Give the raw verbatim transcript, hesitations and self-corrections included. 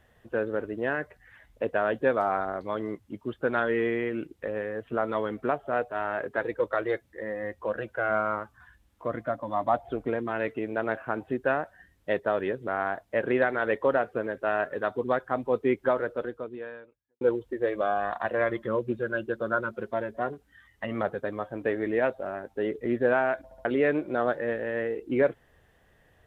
ezberdinak, eta baita, ba, bain, ikusten abil e, zelan dauen plaza, eta, eta herriko kaliek e, korrika, korrikako ba, batzuk lemarekin danak jantzita, eta hori ez, ba, herri dana dekoratzen, eta, eta pur bat kanpotik gaur etorriko dien guztizei, ba, arrerarik egokitzen aiteko dana preparetan, hainbat eta hainbat jente ibilia, eta egize da, alien, e, iger